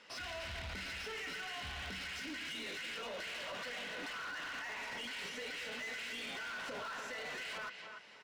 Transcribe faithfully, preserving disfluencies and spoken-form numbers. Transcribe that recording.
So I said